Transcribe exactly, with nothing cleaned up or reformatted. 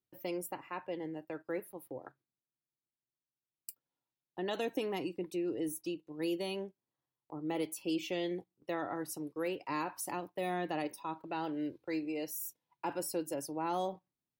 the things that happen and that they're grateful for. Another thing that you can do is deep breathing or meditation. There are some great apps out there that I talk about in previous episodes as well.